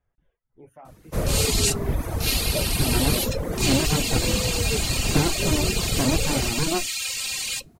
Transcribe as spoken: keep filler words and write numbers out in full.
Infatti,